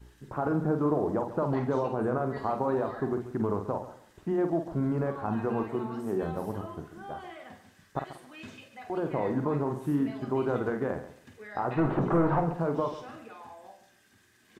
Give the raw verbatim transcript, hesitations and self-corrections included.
바른 태도로 역사 문제와 관련한 과거의 약속을 지킴으로써 피해국 국민의 감정을 존중해야 한다고 덧붙였습니다. 홀에서 일본 정치 지도자들에게 아주 깊은 성찰과